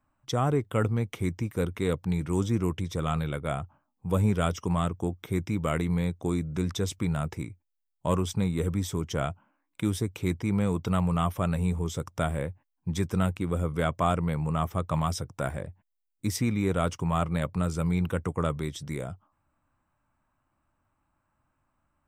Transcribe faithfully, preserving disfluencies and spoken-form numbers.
चार एकड़ में खेती करके अपनी रोजी रोटी चलाने लगा। वहीं राजकुमार को खेती बाड़ी में कोई दिलचस्पी ना थी और उसने यह भी सोचा कि उसे खेती में उतना मुनाफा नहीं हो सकता है जितना कि वह व्यापार में मुनाफा कमा सकता है। इसीलिए राजकुमार ने अपना जमीन का टुकड़ा बेच दिया